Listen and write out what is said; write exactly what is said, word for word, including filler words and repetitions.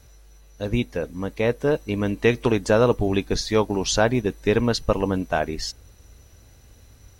Edita, maqueta i manté actualitzada la publicació Glossari de termes parlamentaris.